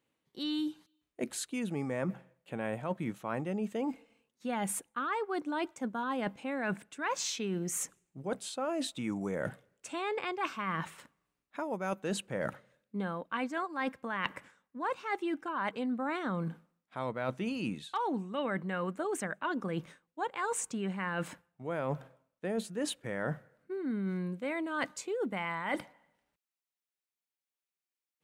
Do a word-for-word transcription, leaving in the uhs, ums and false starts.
E. Excuse me, ma'am. Can I help you find anything? Yes, I would like to buy a pair of dress shoes. What size do you wear? Ten and a half. How about this pair? No, I don't like black. What have you got in brown? How about these? Oh, Lord, no, those are ugly. What else do you have? Well, there's this pair. Hmm, they're not too bad.